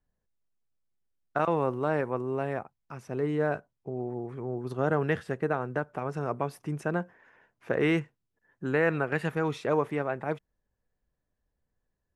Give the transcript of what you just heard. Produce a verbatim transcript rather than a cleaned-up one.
اه والله والله عسلية و- وصغيرة ونخشة كده، عندها بتاع مثلا أربعة وستين سنة. فايه اللي هي النغاشة فيها والشقاوة فيها بقى، انت عارف.